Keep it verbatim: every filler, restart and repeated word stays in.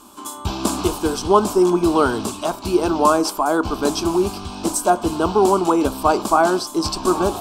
If there's one thing we learned at F D N Y's Fire Prevention Week, it's that the number one way to fight fires is to prevent